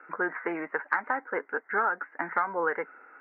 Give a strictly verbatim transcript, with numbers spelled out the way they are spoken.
includes the use of antiplatelet drugs and thrombolytic